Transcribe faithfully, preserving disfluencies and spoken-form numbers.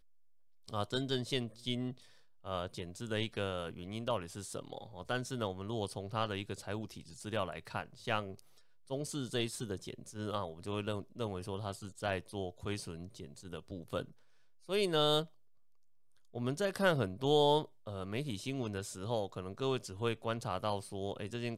啊，真正现金呃减资的一个原因到底是什么？哦，但是呢，我们如果从它的一个财务体质资料来看，像中视这一次的减资啊，我们就会认认为说它是在做亏损减资的部分。所以呢，我们在看很多呃媒体新闻的时候，可能各位只会观察到说，哎，这间